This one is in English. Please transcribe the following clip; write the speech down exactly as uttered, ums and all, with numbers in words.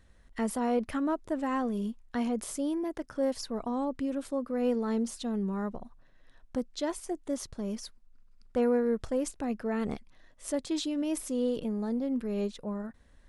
As I had come up the valley, I had seen that the cliffs were all beautiful gray limestone marble, but just at this place they were replaced by granite, such as you may see in London Bridge or